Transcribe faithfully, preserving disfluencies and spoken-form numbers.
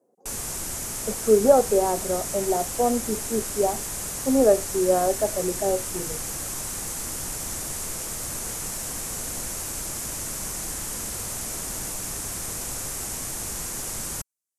Estudió teatro en la Pontificia Universidad Católica de Chile.